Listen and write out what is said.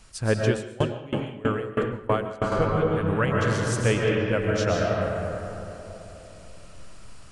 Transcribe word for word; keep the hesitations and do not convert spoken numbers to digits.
It's had just one week wherein to provide equipment and arrange his estate in Devonshire.